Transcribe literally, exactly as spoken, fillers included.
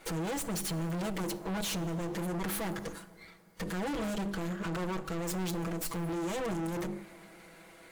телесности могли быть очень богатый выбор фактов. Такова лирика, оговорка о возможном городском влиянии не